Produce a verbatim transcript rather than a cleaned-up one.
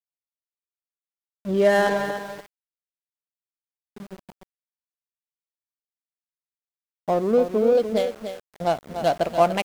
Iya. Kalau dulu sulit, nggak nggak terkonek.